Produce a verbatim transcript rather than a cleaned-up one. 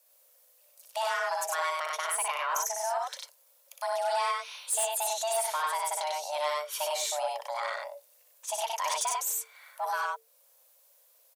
Wir haben uns mal ein paar Klassiker ausgesucht und Julia sieht sich diese Vorsätze durch ihre Feng Shui-Brille an. Sie gibt euch Tipps, worauf